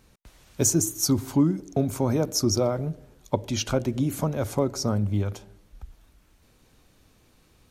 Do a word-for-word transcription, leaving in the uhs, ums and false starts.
Es ist zu früh, um vorherzusagen, ob die Strategie von Erfolg sein wird.